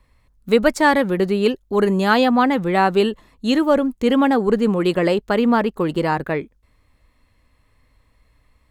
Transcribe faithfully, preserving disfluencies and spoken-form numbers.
விபச்சார விடுதியில் ஒரு நியாயமான விழாவில் இருவரும் திருமண உறுதிமொழிகளை பரிமாறிக்கொள்கிறார்கள்.